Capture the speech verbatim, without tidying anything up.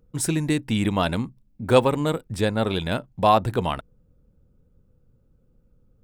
കൗൺസിലിന്റെ തീരുമാനം ഗവർണർ ജനറലിന് ബാധകമാണ്.